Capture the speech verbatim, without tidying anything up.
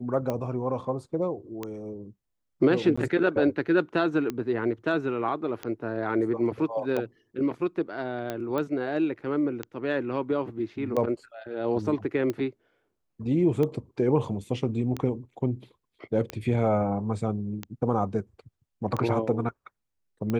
ومرجع ظهري ورا خالص كده و... ماشي. انت وماسك كده ب... انت كده بتعزل بت... يعني بتعزل العضله، فانت يعني بالظبط. المفروض اه المفروض تبقى الوزن اقل كمان من الطبيعي اللي هو بيقف بيشيله، فانت بالظبط وصلت بالظبط. كام فيه؟ دي وصلت تقريبا خمستاشر، دي ممكن كنت لعبت فيها مثلا ثمان عدات، ما اعتقدش حتى ان واو. انا كملت